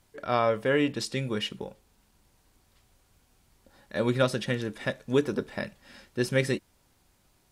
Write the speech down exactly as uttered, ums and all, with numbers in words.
are very distinguishable. And we can also change the pen, width of the pen. This makes it